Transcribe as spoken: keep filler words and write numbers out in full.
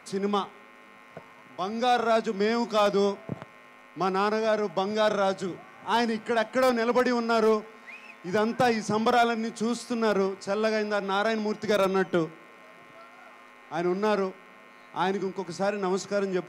Cinema బంగారు రాజు మేము కాదు, మా నాన్నగారు బంగారు రాజు, ఆయన ఇక్కడెక్కడో నిలబడి ఉన్నారు. ఇదంతా ఈ సంబరాలన్నీ చూస్తున్నారు. చల్లగా ఇందా నారాయణమూర్తి గారు అన్నట్టు ఆయన ఉన్నారు. ఆయనకు ఇంకొకసారి నమస్కారం చెప్పు.